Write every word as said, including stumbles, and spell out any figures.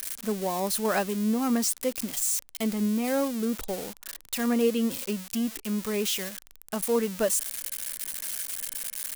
The walls were of enormous thickness, and a narrow loophole, terminating a deep embrasure, afforded but